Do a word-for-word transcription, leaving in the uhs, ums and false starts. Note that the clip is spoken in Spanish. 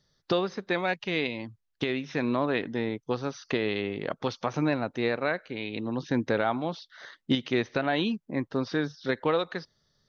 todo ese tema que, que dicen, ¿no? De, de cosas que pues pasan en la Tierra, que no nos enteramos y que están ahí. Entonces, recuerdo que